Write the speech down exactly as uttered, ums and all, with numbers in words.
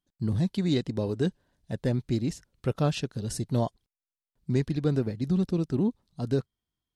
නොහැකි වී ඇති බවද ඇතැම් පිරිස් ප්‍රකාශ කර සිටිනවා. මේ පිළිබඳ වැඩිදුර තොරතුරු අද